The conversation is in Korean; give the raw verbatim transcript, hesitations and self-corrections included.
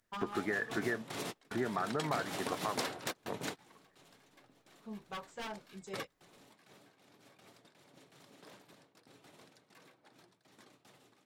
또 그게 그게 그게 맞는 말이기도 하고. 그럼 막상 이제